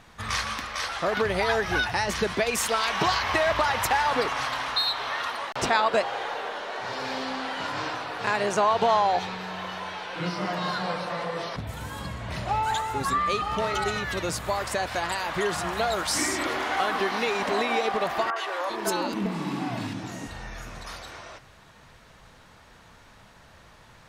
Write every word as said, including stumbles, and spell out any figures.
Herbert Harrigan has the baseline, blocked there by Talbot. Talbot, that is all ball. It was an eight-point lead for the Sparks at the half. Here's Nurse underneath. Lee able to find her up top.